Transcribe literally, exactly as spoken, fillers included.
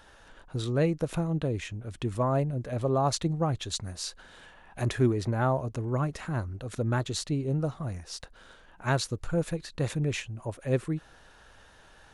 has laid the foundation of divine and everlasting righteousness, and who is now at the right hand of the Majesty in the highest, as the perfect definition of every